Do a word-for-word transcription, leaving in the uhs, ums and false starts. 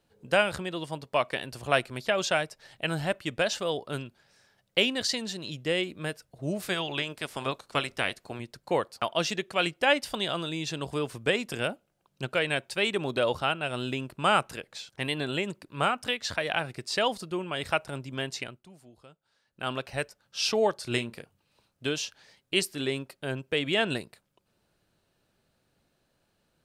daar een gemiddelde van te pakken en te vergelijken met jouw site. En dan heb je best wel een, enigszins een idee met hoeveel linken van welke kwaliteit kom je tekort. Nou, als je de kwaliteit van die analyse nog wil verbeteren, dan kan je naar het tweede model gaan, naar een linkmatrix. En in een linkmatrix ga je eigenlijk hetzelfde doen, maar je gaat er een dimensie aan toevoegen, namelijk het soort linken. Dus is de link een P B N-link?